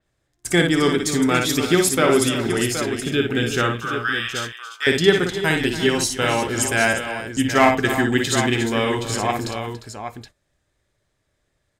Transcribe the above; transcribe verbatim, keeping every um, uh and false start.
It's going to be a little bit too much. The heal spell was even wasted. It could have been a jump. The idea behind the heal spell is that you drop it if your witches are getting low, because often